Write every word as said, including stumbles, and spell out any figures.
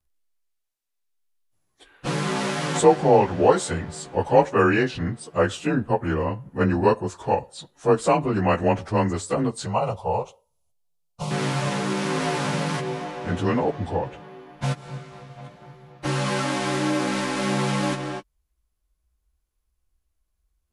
So-called voicings or chord variations are extremely popular when you work with chords. For example, you might want to turn the standard C minor chord into an open chord.